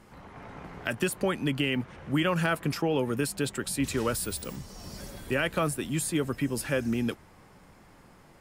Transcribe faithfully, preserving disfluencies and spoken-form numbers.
At this point in the game, we don't have control over this district's C T O S system. The icons that you see over people's head mean that